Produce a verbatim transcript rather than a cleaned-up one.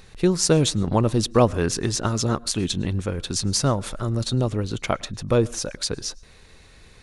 Feels certain that one of his brothers is as absolute an invert as himself, and that another is attracted to both sexes.